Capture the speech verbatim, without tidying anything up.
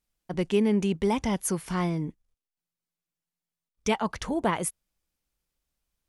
beginnen die Blätter zu fallen. Der Oktober ist